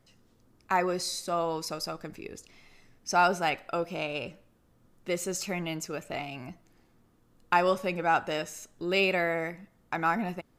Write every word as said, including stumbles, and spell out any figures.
I was so, so, so confused. So I was like, okay, this has turned into a thing. I will think about this later. I'm not going to think.